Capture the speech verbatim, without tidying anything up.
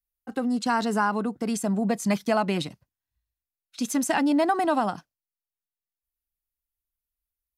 startovní čáře závodu, který jsem vůbec nechtěla běžet. Vždyť jsem se ani nenominovala.